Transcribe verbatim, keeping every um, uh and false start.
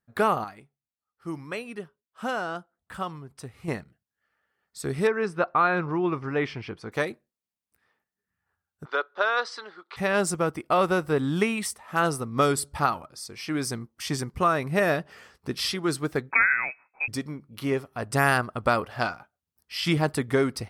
guy who made her come to him. So here is the iron rule of relationships, okay? The person who cares about the other the least has the most power. So she was im- she's implying here that she was with a guy who didn't give a damn about her. She had to go to